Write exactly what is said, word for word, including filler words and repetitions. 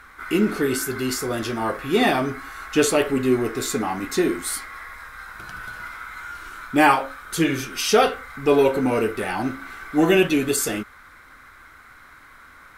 increase the diesel engine R P M, just like we do with the Tsunami twos. Now, to shut the locomotive down, we're going to do the same.